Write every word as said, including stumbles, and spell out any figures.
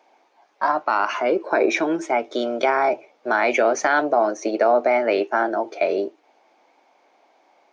阿爸喺葵涌石建街買咗三磅士多啤梨返屋企